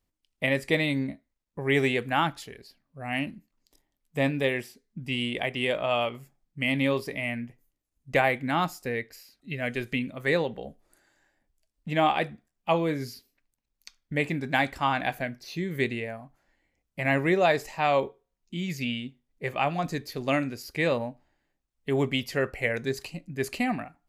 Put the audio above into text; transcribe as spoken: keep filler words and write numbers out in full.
and it's getting really obnoxious, right? Then there's the idea of manuals and diagnostics, you know, just being available. You know, I I was making the Nikon F M two video, and I realized how easy, if I wanted to learn the skill, it would be to repair this ca- this camera,